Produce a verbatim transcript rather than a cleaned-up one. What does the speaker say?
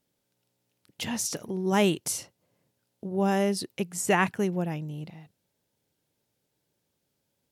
just light was exactly what I needed.